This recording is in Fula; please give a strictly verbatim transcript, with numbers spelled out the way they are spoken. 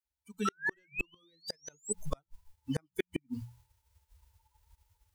cukalel gorel dogowel caggal fukk ba ngam feddude ɗum